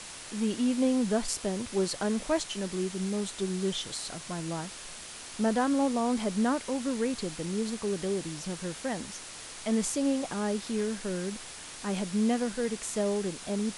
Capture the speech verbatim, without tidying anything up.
The evening thus spent was unquestionably the most delicious of my life. Madame Lalande had not overrated the musical abilities of her friends, and the singing I here heard I had never heard excelled in any